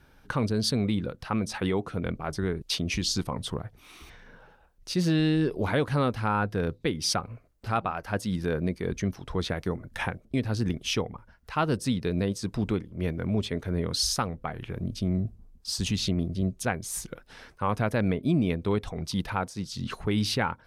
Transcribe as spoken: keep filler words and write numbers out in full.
抗争胜利了，他们才有可能把这个情绪释放出来。其实我还有看到他的背上，他把他自己的那个军服脱下来给我们看，因为他是领袖嘛，他的自己的那一支部队里面呢，目前可能有上百人已经失去性命，已经战死了。然后他在每一年都会统计他自己麾下